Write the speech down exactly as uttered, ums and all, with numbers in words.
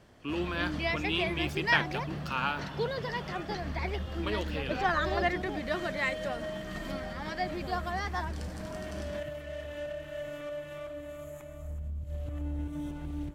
รู้ไหมวันนี้มีฟีดแบ็กจากลูกค้าไม่โอเคเลยচল আমাদের একটু ভিডিও করে আই চল আমাদের ভিডিও করে তারা